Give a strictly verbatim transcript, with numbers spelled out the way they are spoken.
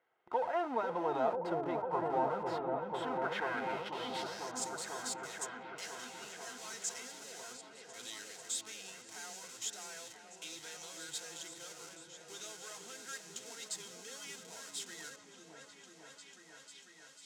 Go and level it up to peak performance. Supercharged. Whether you're into speed, power, or style, eBay Motors has you covered. With over one hundred twenty-two million parts for your